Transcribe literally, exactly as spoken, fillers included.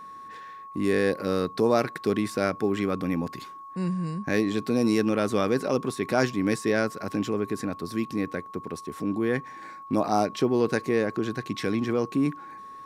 je tovar, ktorý sa používa do nemoty. Mm-hmm. Hej, že to nie je jednorázová vec, ale proste každý mesiac a ten človek, keď si na to zvykne, tak to proste funguje. No a čo bolo také, akože taký challenge veľký,